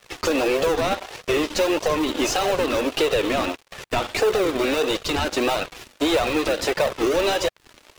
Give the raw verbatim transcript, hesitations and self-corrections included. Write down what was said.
그 농도가 일정 범위 이상으로 넘게 되면 약효도 물론 있긴 하지만 이 약물 자체가 원하지